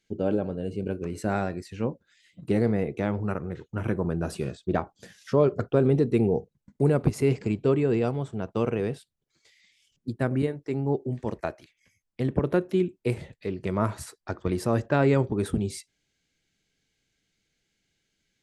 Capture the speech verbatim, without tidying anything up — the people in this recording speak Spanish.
computadora la mantener siempre actualizada, qué sé yo. Quería que me que hagamos una- unas recomendaciones. Mira, yo actualmente tengo una P C de escritorio, digamos, una torre, ¿ves? Y también tengo un portátil. El portátil es el que más actualizado está, digamos, porque es un, i-